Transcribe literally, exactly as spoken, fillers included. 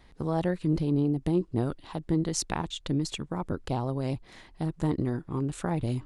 The letter containing the banknote had been dispatched to Mister Robert Galloway at Ventnor on the Friday.